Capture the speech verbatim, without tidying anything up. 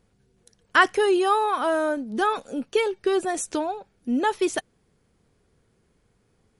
Accueillons euh, dans quelques instants Nafisa.